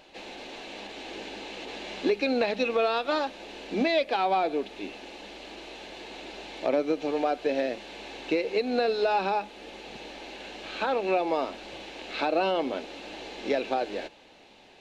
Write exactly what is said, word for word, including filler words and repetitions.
लेकिन नहजुल बलागा में एक आवाज़ उठती है और हज़रत फरमाते हैं कि इन्नल्लाह हर्रमा हरामन, ये अल्फाज याद।